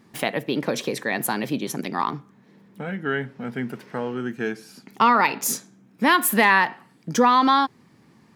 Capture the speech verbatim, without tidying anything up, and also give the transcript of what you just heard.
fit of being Coach K's grandson if you do something wrong. I agree. I think that's probably the case. All right. That's that. Drama.